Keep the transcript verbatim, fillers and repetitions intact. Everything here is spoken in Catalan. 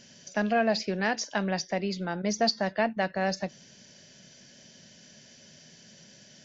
estan relacionats amb l'asterisme més destacat de cada sector.